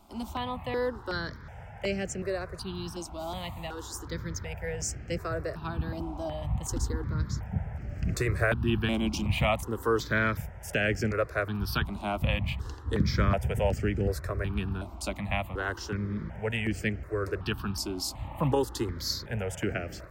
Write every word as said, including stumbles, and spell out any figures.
in the final third, but they had some good opportunities as well, and I think that was just the difference maker is they fought a bit harder in the, the six-yard box. The team had the advantage in shots in the first half. Stags ended up having the second half edge in shots with all three goals coming in the second half of action. What do you think were the differences from both teams in those two halves?